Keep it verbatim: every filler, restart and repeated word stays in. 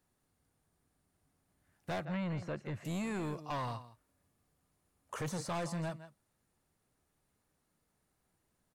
That means that if you are criticizing that